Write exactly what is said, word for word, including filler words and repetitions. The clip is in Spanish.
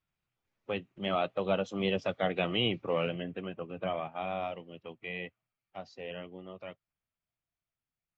pues me va a tocar asumir esa carga a mí. Probablemente me toque trabajar o me toque hacer alguna otra.